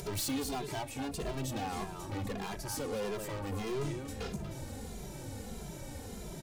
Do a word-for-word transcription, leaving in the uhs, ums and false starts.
The receipt is not captured into image now. You can access it later for review.